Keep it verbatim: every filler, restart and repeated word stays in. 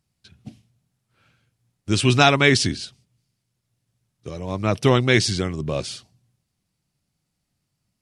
This was not a Macy's. So I don't, I'm not throwing Macy's under the bus.